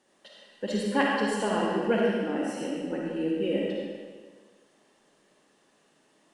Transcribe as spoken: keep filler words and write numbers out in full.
But his practised eye would recognise him when he appeared.